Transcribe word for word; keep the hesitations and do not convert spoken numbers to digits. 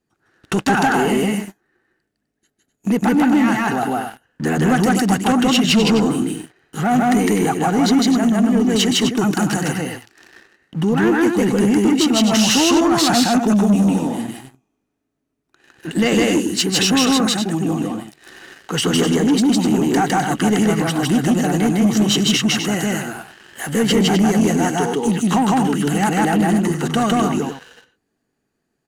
Totale? Ne parliamo in acqua, della durata di quattordici giorni, durante la Quaresima del millenovecentottantatré. Durante quel periodo ricevevamo solo la Santa Comunione. Lei riceve solo la Santa Comunione. Questo realismo mi ha aiutato a capire che la nostra vita veramente non finisce qui sulla terra. La Vergine Maria mi ha dato il compito di preparare l'anima del purgatorio.